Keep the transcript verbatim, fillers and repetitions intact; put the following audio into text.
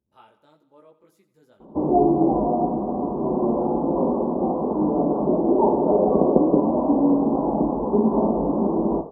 भारतांत बरो प्रसिद्ध जालो.